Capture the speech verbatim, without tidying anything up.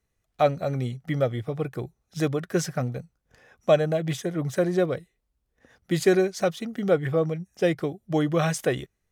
आं आंनि बिमा-बिफाफोरखौ जोबोद गोसोखांदों, मानोना बिसोर रुंसारि जाबाय। बिसोरो साबसिन बिमा-बिफामोन जायखौ बयबो हास्थायो।